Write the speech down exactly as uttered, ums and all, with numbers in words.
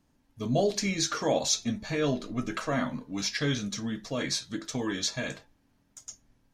The Maltese cross impaled with the crown was chosen to replace Victoria's head.